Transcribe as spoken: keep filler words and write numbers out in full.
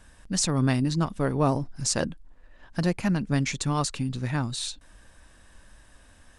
"Mister Romaine is not very well," I said, "and I cannot venture to ask you into the house."